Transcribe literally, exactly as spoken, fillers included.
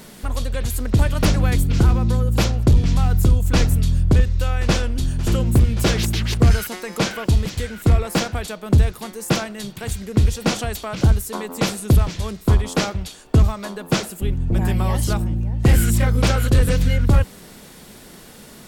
Man runtergehört du mit Polter zu wachsen, aber Bro, versuch du mal zu flexen mit deinen stumpfen Texten. Bro, das hat den Grund, warum ich gegen Flawless Rap halt hab. Und der Grund ist dein in dreißig Minuten geschissener Scheißbart. Alles in mir zieht sich zusammen und will dich schlagen. Doch am Ende war ich zufrieden mit dem Auslachen. Es ist ja gut, also der selbst neben